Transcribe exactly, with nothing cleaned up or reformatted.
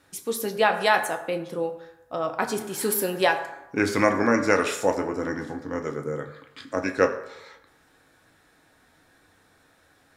dispus să-și dea viața pentru uh, acest Iisus înviat. Este un argument iarăși foarte puternic din punctul meu de vedere. Adică